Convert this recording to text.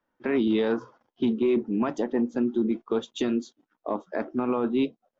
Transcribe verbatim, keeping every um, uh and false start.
In later years he gave much attention to the questions of ethnology.